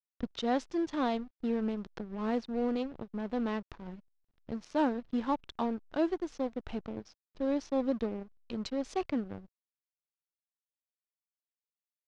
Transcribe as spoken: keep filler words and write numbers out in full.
But just in time he remembered the wise warning of Mother Magpie, and so he hopped on over the silver pebbles, through a silver door, into a second room.